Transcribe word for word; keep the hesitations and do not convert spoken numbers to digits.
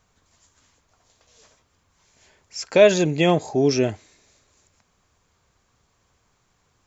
с каждым днем хуже